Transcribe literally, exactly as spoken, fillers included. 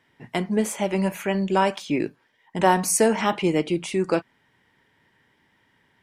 and miss having a friend like you, and I am so happy that you two got